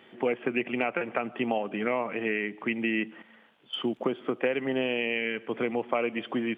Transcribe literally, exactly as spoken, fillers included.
può essere declinata in tanti modi, no? E quindi su questo termine potremmo fare disquisizioni